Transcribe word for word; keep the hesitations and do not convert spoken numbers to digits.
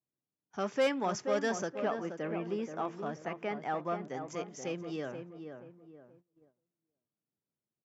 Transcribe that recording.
Her fame was further secured with the release of her second album the same year.